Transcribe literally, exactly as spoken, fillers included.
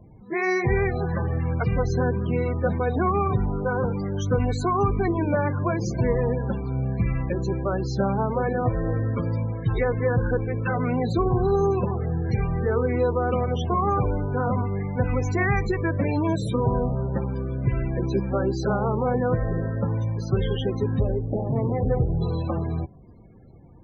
От посадки до полета, что несут они на хвосте, эти фальсамолеты. Я вверх, а ты там внизу, белые вороны, что там на хвосте тебе принесу. Эти фальсамолеты, слышишь эти фальсамолеты?